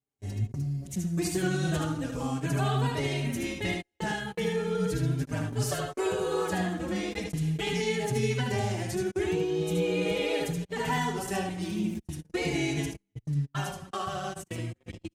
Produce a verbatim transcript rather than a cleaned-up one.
We stood on the border of a big deep and view to the ground was so cruel and the rain. They didn't even dare to breathe. The hell was that mean? We did it. Our hearts they beat.